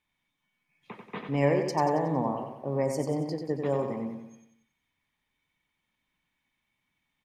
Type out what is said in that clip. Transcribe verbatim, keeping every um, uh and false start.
Mary Tyler Moore, a resident of the building.